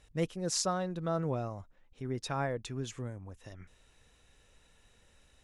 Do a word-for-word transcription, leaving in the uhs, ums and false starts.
Making a sign to Manuel, he retired to his room with him.